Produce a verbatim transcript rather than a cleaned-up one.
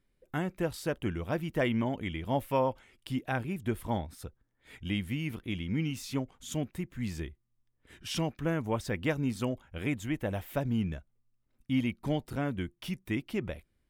interceptent le ravitaillement et les renforts qui arrivent de France. Les vivres et les munitions sont épuisés. Champlain voit sa garnison réduite à la famine. Il est contraint de quitter Québec.